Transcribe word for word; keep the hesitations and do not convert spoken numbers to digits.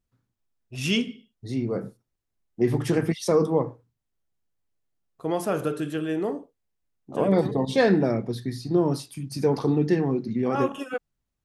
J. J, ouais. Mais il faut que tu réfléchisses à haute voix. Comment ça, je dois te dire les noms Ah ouais, ouais, directement? t'enchaînes là, parce que sinon, si tu si es en train de noter, on- il y aura Ah, des. ok, ouais.